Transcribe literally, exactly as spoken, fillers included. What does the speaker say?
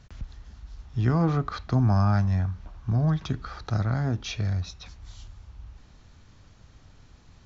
ежик в тумане мультик вторая часть